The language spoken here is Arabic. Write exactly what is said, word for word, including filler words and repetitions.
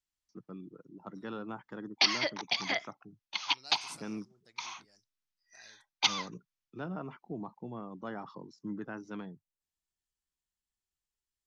فالهرجله اللي انا هحكي لك دي كلها عشان كنت في مدرسه حكومه. انا نقلت سنه كان وانت جديد يعني، فعادي. اه لا لا انا حكومه حكومه ضايعه خالص من بتاع الزمان.